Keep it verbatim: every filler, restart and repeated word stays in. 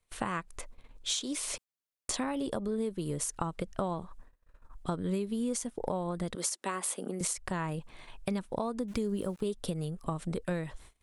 fact, she's entirely oblivious of it all. Oblivious of all that was passing in the sky and of all the dewy awakening of the earth.